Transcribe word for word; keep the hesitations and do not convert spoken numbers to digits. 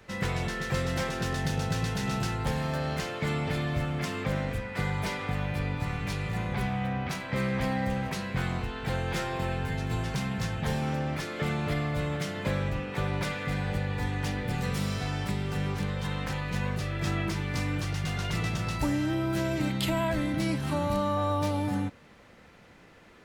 Will you carry me home?